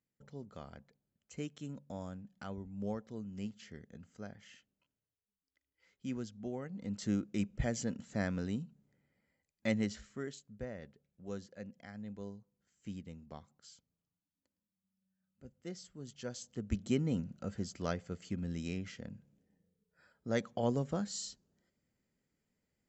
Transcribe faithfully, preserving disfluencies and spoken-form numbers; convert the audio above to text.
God taking on our mortal nature and flesh. He was born into a peasant family, and his first bed was an animal feeding box. But this was just the beginning of his life of humiliation. Like all of us,